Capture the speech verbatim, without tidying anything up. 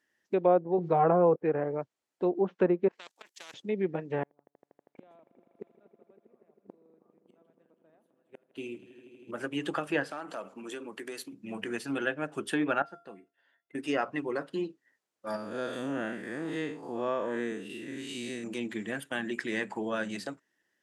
उसके बाद वो गाढ़ा होते रहेगा। तो उस तरीके से आपका चाशनी भी बन जाएगा। क्या आप इतना समझ रहे हैं आप जितना मैंने बताया? कि मतलब ये तो काफ़ी आसान था। मुझे मोटिवेस मोटिवेशन मिल रहा है कि मैं खुद से भी बना सकता हूँ ये। क्योंकि आपने बोला कि अ, खोआ और ये इनके इंग्रीडिएंट्स मैंने लिख लिए हैं, खोआ ये सब।